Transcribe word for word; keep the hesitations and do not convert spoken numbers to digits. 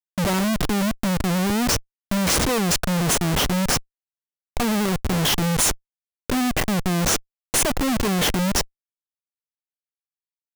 downstream interviews and sales conversations, evaluations, interviews, segmentations,